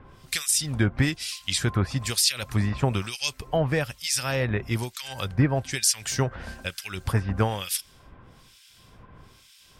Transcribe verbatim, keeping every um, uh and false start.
Aucun signe de paix. Il souhaite aussi durcir la position de l'Europe envers Israël, évoquant d'éventuelles sanctions pour le président français.